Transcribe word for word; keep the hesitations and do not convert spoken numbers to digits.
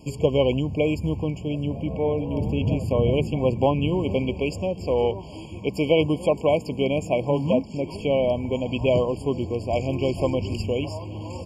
Discover a new place, new country, new people, new stages, so everything was born new, even the pace note, so it's a very good surprise, to be honest. I hope mm-hmm. that next year I'm going to be there also, because I enjoy so much this race.